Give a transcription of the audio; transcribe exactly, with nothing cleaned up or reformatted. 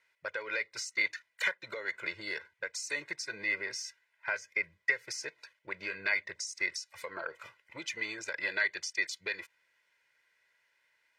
But I would like to state categorically here that Saint Kitts and Nevis has a deficit with the United States of America, which means that the United States benefits